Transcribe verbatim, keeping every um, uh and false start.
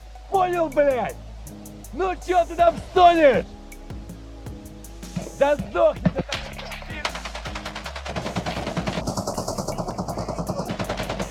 Понял, блядь? Ну чё ты там стонешь? Да сдохни ты там!